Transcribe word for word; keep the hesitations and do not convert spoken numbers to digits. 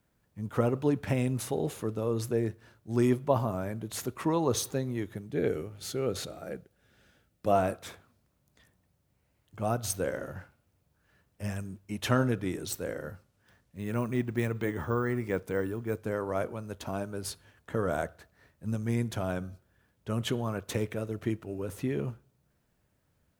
incredibly painful for those they leave behind. It's the cruelest thing you can do, suicide. But God's there, and eternity is there. And you don't need to be in a big hurry to get there. You'll get there right when the time is correct. In the meantime, don't you want to take other people with you?